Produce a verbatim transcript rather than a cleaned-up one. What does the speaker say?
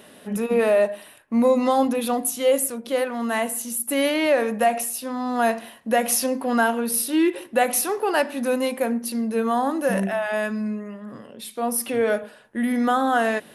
de euh, moments de gentillesse auxquels on a assisté, euh, d'actions euh, d'actions qu'on a reçues, d'actions qu'on a pu donner comme tu me demandes. Mm. Euh, je pense que l'humain euh,